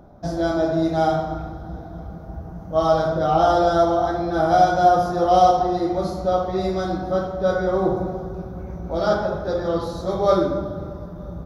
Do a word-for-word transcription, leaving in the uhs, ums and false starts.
الإسلام دينا. قال تعالى: وأن هذا صراطي مستقيما فاتبعوه ولا تتبعوا السبل